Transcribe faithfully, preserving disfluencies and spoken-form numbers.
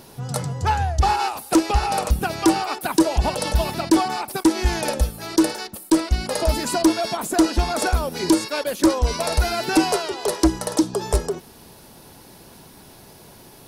Bota, bota, bota, forró do bota, bota, menino. Composição do meu parceiro Jonas Alves. Kleber Show, bora, Bernadão.